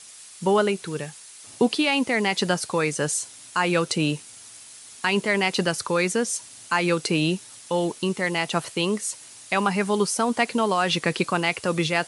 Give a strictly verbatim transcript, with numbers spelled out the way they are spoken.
Boa leitura. O que é a Internet das Coisas, I O T? A Internet das Coisas, I O T, ou Internet of Things, é uma revolução tecnológica que conecta objetos